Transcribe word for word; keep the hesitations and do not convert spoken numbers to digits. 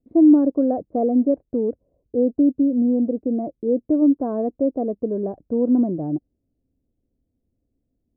പുരുഷന്മാർക്കുള്ള challenger tour A T P നിയന്ത്രിക്കുന്ന ഏറ്റവും താഴത്തെ തലത്തിലുള്ള ടൂർണമെന്റാണ്.